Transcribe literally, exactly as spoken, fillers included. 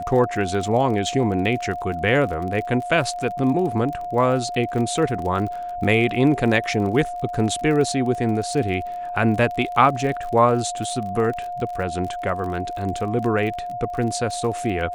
tortures as long as human nature could bear them, they confessed that the movement was a concerted one, made in connection with a conspiracy within the city, and that the object was to subvert the present government and to liberate the Princess Sophia